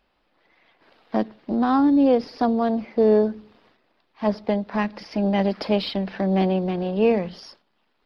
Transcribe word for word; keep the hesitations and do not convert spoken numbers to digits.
But Malini is someone who has been practicing meditation for many, many years.